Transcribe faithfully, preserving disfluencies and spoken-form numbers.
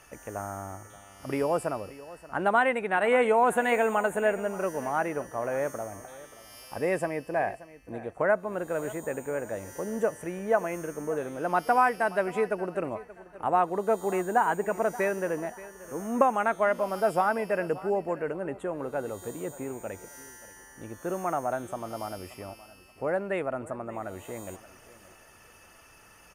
வைக்கலாம் அப்படி யோசனை வரும். அந்த மாதிரி இன்னைக்கு நிறைய யோசனைகள் மனசுல இருந்துட்டு இருக்கும், மாறிடும், கவலையே பட வேண்டாம். அதே சமயத்தில் இன்னைக்கு குழப்பம் இருக்கிற விஷயத்தை எடுக்கவே எடுக்காதீங்க. கொஞ்சம் ஃப்ரீயாக மைண்ட் இருக்கும்போது எடுங்க. இல்லை மற்றவாழ்கிட்ட அந்த விஷயத்தை கொடுத்துருங்க, அவள் கொடுக்கக்கூடியதில் அதுக்கப்புறம் தேர்ந்தெடுங்க. ரொம்ப மனக்குழப்பம் வந்தால் சுவாமிகிட்ட ரெண்டு பூவை போட்டுடுங்க, நிச்சயம் உங்களுக்கு அதில் பெரிய தீர்வு கிடைக்கும். இன்னைக்கு திருமண வரன் சம்பந்தமான விஷயம், குழந்தை வரன் சம்பந்தமான விஷயங்கள்,